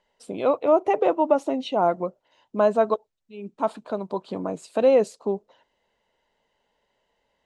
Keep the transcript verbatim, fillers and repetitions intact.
Sim, eu eu até bebo bastante água, mas agora que tá ficando um pouquinho mais fresco